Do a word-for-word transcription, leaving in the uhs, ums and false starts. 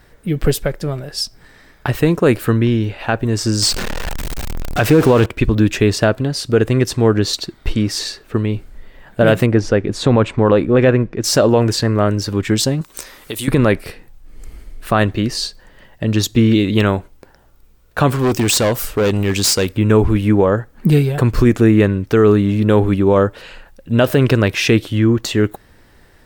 your perspective on this. I think like for me, happiness is, I feel like a lot of people do chase happiness, but I think it's more just peace for me. That yeah. I think is like, it's so much more like, like I think it's along the same lines of what you're saying. If you can like find peace and just be, you know, comfortable with yourself, right? And you're just like, you know who you are. Yeah, yeah. Completely and thoroughly, you know who you are. Nothing can like shake you to your